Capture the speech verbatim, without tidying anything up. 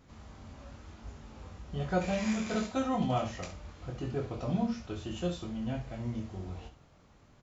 я когда нибудь расскажу маша о тебе потому что сейчас у меня каникулы